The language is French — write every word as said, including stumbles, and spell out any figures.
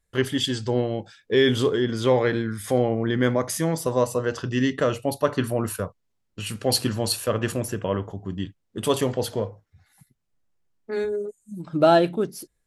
réfléchissent dans et ils, ils- genre ils font les mêmes actions, ça va, ça va être délicat. Je pense pas qu'ils vont le faire. Je pense qu'ils vont se faire défoncer par le crocodile. Et toi, tu en penses quoi? Hmm. Bah écoute.